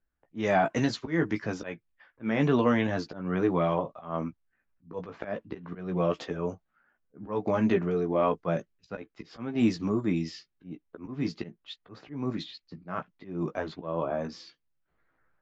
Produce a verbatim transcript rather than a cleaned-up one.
Yeah, and it's weird because like The Mandalorian has done really well. Um, Boba Fett did really well too. Rogue One did really well, but it's like th- some of these movies, the, the movies didn't, just, those three movies just did not do as well as